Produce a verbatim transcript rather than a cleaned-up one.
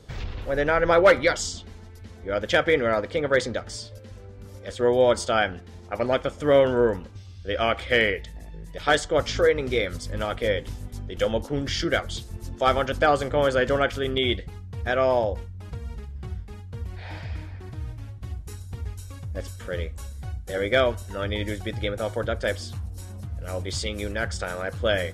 When they're not in my way, yes! You are the champion, you are the king of racing ducks. It's rewards time. I've unlocked the throne room, the arcade, the high score training games in arcade, the Domokun shootouts, five hundred thousand coins I don't actually need at all. That's pretty. There we go. All I need to do is beat the game with all four duck types. And I will be seeing you next time I play